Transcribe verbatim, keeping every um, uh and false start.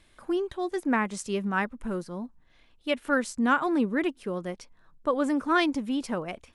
Queen told His Majesty of my proposal. He at first not only ridiculed it, but was inclined to veto it.